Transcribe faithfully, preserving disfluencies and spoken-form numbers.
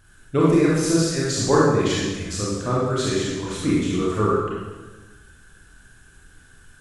Note the emphasis and subordination in some conversation or speech you have heard.